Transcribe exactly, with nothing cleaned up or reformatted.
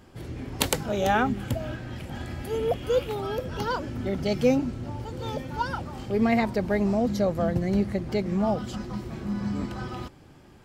Oh yeah? You're digging? We might have to bring mulch over and then you could dig mulch.